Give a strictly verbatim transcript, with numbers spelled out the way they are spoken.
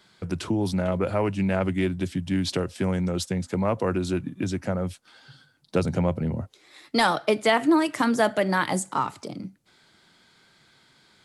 have the tools now, but how would you navigate it if you do start feeling those things come up, or does it, is it kind of doesn't come up anymore? No, it definitely comes up, but not as often.